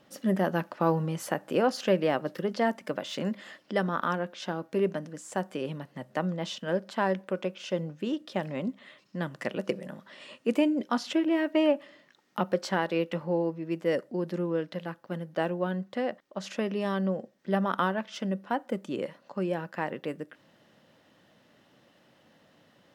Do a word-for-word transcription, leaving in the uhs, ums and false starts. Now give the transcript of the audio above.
ස්ප්‍රදාදා කවුමේ සතිය ඔස්ට්‍රේලියාව තුළ ජාතික වශයෙන් ළමා ආරක්ෂාව පිළිබඳව සතිය එහෙමත් නැත්නම් National Child Protection Week යනුවෙන් නම් කරලා තිබෙනවා. ඉතින් ඔස්ට්‍රේලියාවේ අපචාරයට හෝ විවිධ උදුරුවලට ලක්වන දරුවන්ට ඔස්ට්‍රේලියානු ළමා ආරක්ෂණ පද්ධතිය කොයි ආකාරයටද